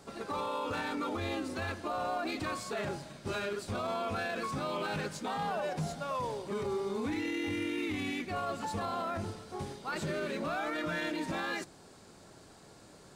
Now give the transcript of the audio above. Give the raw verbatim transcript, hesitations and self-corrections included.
The cold and the winds that blow, he just says, let it snow, let it snow, let it snow. Let it snow. Ooh-wee goes the storm. Why should he worry when he's nice?